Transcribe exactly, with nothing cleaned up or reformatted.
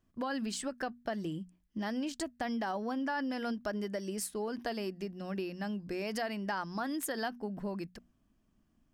Football ವಿಶ್ವಕಪ್ಪಲ್ಲಿ ನನ್ನಿಷ್ಟದ್ ತಂಡ ಒಂದಾದ್ಮೇಲೊಂದ್ ಪಂದ್ಯದಲ್ಲಿ ಸೋಲ್ತಲೇ ಇದ್ದಿದ್ ನೋಡಿ ನಂಗ್ ಬೇಜಾರಿಂದ ಮನ್ಸೆಲ್ಲ ಕುಗ್ಗ್‌ಹೋಗಿತ್ತು.